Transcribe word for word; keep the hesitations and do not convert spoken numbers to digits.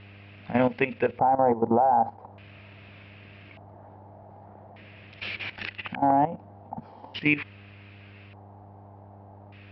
I don't think the primary would last. Alright. See.